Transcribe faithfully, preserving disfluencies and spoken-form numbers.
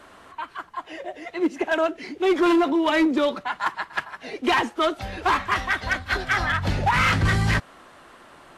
Eh, Miss Caron, ngayon ko lang nakuha yung joke. Gastos!